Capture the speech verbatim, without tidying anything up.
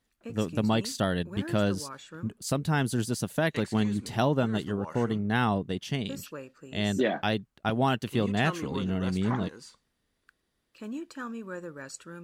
the, the mic started Where because sometimes there's this effect, like Excuse when you me. tell them Where's that you're the recording now, they change. This way, please. And yeah. I I want it to feel natural, you know what I mean? Like, can you tell me where the restroom